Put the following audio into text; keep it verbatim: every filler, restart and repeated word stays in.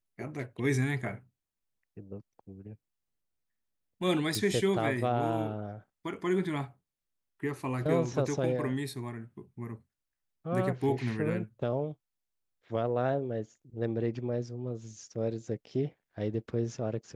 Cada coisa, né, cara? Que loucura. Mano, mas E você fechou, velho. Vou. tava. Pode, pode continuar. Eu ia falar que Não, eu vou você ter um só ia. compromisso agora, agora. Daqui a Ah, pouco, na fechou verdade. então. Vai lá, mas lembrei de mais umas histórias aqui. Aí depois, a hora que você